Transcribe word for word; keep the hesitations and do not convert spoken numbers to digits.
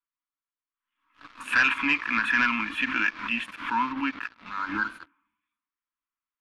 Selznick nació en el municipio de East Brunswick, Nueva Jersey.